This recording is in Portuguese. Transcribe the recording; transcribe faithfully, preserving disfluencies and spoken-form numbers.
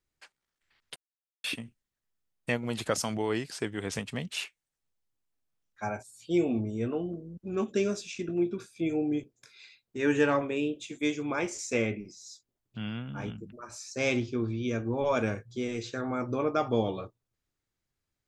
Tem alguma indicação boa aí que você viu recentemente? Cara, filme, eu não, não tenho assistido muito filme. Eu geralmente vejo mais séries. Aí tem Hum, uma série que eu vi agora que é chama Dona da Bola.